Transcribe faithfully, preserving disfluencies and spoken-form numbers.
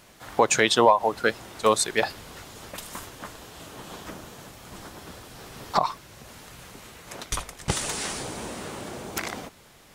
我垂直往后退，就随便。好。